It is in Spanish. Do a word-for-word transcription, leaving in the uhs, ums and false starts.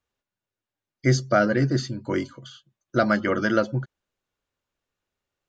Es padre de cinco hijos, la mayor de las mujeres.